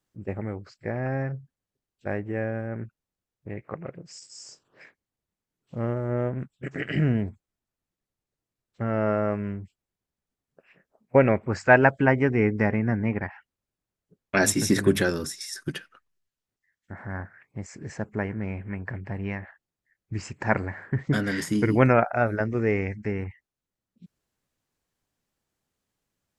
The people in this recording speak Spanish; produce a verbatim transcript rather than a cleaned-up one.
Déjame buscar. Playa de colores. Am, am, bueno, pues está la playa de, de arena negra. Ah, No sí, sé sí he si la... escuchado, sí, sí he escuchado. Ajá, es- esa playa me, me encantaría visitarla. Ándale, Pero sí. bueno, hablando de, de,